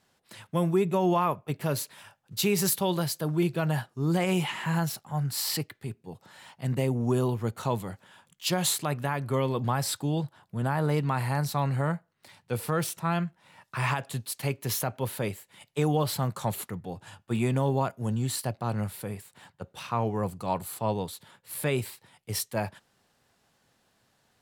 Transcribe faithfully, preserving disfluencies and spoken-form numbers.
When we go out, because Jesus told us that we're going to lay hands on sick people and they will recover. Just like that girl at my school, when I laid my hands on her, the first time I had to take the step of faith. It was uncomfortable. But you know what? When you step out in faith, the power of God follows. Faith is the